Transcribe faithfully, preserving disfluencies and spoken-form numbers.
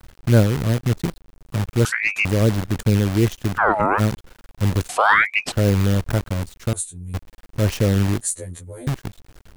No, I admit it. Our trust is divided between a wish to draw you out and the fact that Terry Packard's trust in me by showing the extent of my interest.